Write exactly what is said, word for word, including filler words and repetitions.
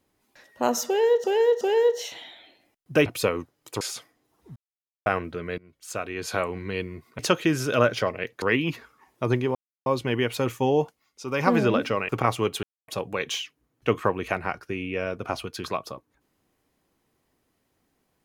Password? Word? Word? They episode three found them in Sadia's home. In he took his electronic three, I think it was, maybe episode four. So they have mm. his electronic, the password to his laptop, which Doug probably can hack the uh, the password to his laptop.